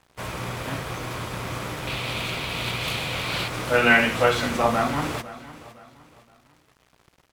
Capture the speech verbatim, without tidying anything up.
Are there any questions on that one?